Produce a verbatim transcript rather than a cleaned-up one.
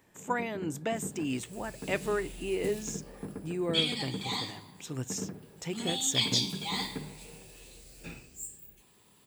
friends, besties, whatever it is, you are thankful for them. So let's take that second